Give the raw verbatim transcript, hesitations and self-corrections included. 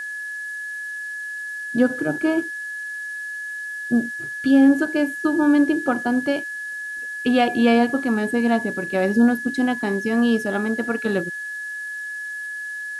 Yo creo que mm, pienso que es sumamente importante y hay, y hay algo que me hace gracia, porque a veces uno escucha una canción y solamente porque le